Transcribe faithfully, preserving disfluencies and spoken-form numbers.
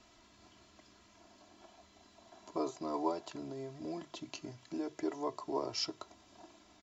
познавательные мультики для первоклашек